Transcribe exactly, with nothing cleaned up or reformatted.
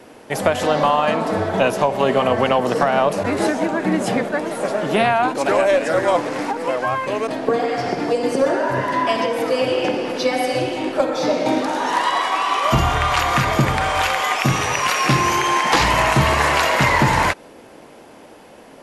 Special in mind that's hopefully going to win over the crowd. Are you sure people are going to cheer for us? Yeah. Go ahead. Start walking. Brent Windsor and his date, Jesse Cruikshank.